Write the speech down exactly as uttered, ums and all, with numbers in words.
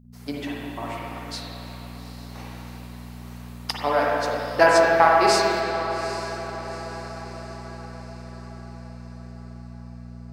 internal martial arts. Alright, so that's the practice.